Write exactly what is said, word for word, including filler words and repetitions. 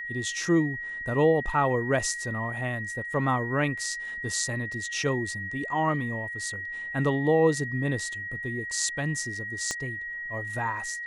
It is true that all power rests in our hands, that from our ranks the Senate is chosen, the army officered, and the laws administered, but the expenses of the state are vast,